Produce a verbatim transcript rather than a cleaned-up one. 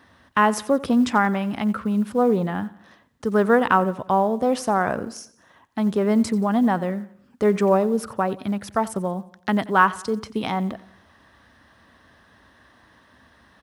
As for King Charming and Queen Florina, delivered out of all their sorrows, and given to one another, their joy was quite inexpressible, and it lasted to the end